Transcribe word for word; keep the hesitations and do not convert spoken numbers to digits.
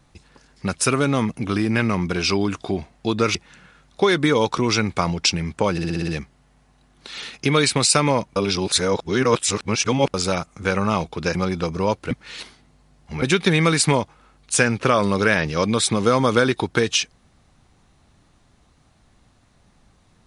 na crvenom glinenom brežuljku u državi koji je bio okružen pamučnim poljem. Imali smo samo ležulce oko i ročmo za veronauku da imali dobru opremu. Međutim, imali smo centralno grejanje, odnosno veoma veliku peć